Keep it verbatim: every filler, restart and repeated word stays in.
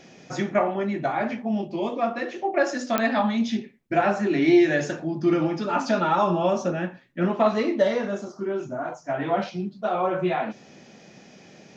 Brasil, para a humanidade como um todo, até tipo para essa história realmente brasileira, essa cultura muito nacional nossa, né? Eu não fazia ideia dessas curiosidades, cara. Eu acho muito da hora viajar.